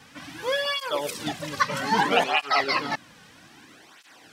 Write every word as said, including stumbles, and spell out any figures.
Fell asleep in the sun.